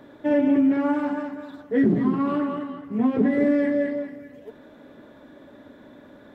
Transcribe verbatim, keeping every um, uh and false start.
Munna Irfan Nabi